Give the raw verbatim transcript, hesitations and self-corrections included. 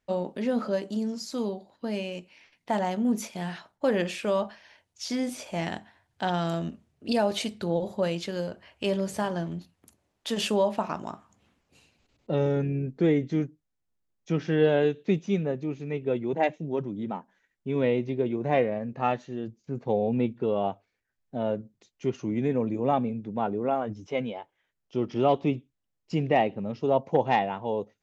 有任何因素会带来目前啊或者说之前，嗯、要去夺回这个耶路撒冷这说法吗？嗯，对，就就是最近的，就是那个犹太复国主义嘛，因为这个犹太人他是自从那个呃，就属于那种流浪民族嘛，流浪了几千年，就直到最近代可能受到迫害，然后